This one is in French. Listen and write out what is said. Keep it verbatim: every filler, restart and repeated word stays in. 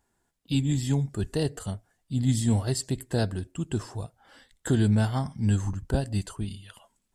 Illusion peut-être, illusion respectable toutefois, que le marin ne voulut pas détruire.